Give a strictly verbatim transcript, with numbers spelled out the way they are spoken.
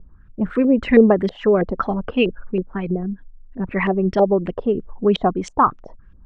"If we return by the shore to Claw Cape," replied Nem, "after having doubled the cape, we shall be stopped.